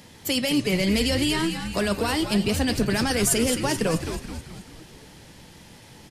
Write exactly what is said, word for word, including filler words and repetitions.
seis y veinte del mediodía, con lo cual empieza nuestro programa del seis al cuatro.